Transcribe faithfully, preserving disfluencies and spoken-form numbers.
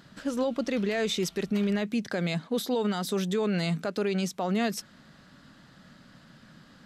злоупотребляющие спиртными напитками, условно осужденные, которые не исполняют